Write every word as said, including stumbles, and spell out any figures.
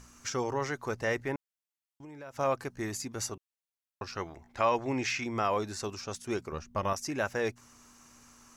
شەو ڕۆژێک کۆتایی پێ بوونی لافاوە کە پێویستی بە سەد ڕۆژە بوو. تاوابوونیشی ماوەی دووسەد و شەست و یەک ڕۆژ. بەڕاستی لافاوێک